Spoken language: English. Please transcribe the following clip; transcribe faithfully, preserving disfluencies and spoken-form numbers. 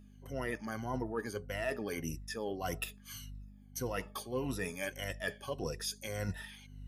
point, my mom would work as a bag lady till like till like closing at, at, at Publix. And